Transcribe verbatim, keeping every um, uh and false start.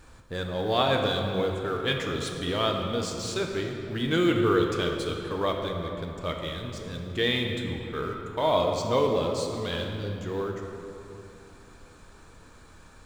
and ally them with her interests beyond the Mississippi, renewed her attempts at corrupting the Kentuckians, and gained to her cause no less a man than George